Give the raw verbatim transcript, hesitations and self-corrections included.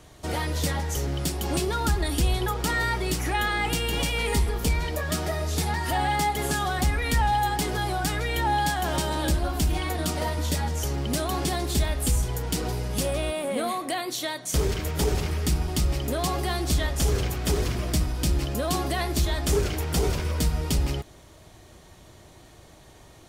Gunshots. We don't wanna hear nobody cry. Hey, this is our area, this is not your area. We don't fear no gunshots, no gunshots. Yeah, no gunshots, no gunshots, no gunshots.